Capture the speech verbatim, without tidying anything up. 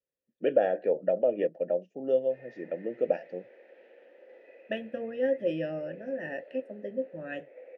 Bên bà, kiểu, đóng bảo hiểm có đóng full lương không hay chỉ đóng lương cơ bản thôi? Bên tôi á thì, ờ, nó là cái công ty nước ngoài.